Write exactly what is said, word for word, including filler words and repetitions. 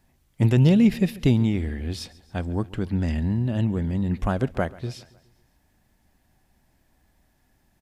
In the nearly fifteen years I've worked with men and women in private practice,